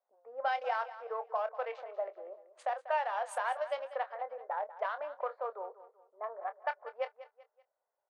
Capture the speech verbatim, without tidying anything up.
ದಿವಾಳಿ ಆಗ್ತಿರೋ ಕಾರ್ಪೊರೇಷನ್ಗಳಿಗೆ ಸರ್ಕಾರ ಸಾರ್ವಜನಿಕರ ಹಣದಿಂದ ಜಾಮೀನು ಕೊಡಿಸೋದು ನಂಗ್ ರಕ್ತ ಕುದಿಯ